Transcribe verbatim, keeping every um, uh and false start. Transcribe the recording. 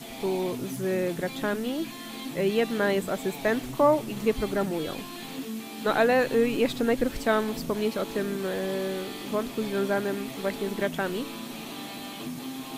tu z graczami. Jedna jest asystentką i dwie programują. No ale jeszcze najpierw chciałam wspomnieć o tym wątku związanym właśnie z graczami.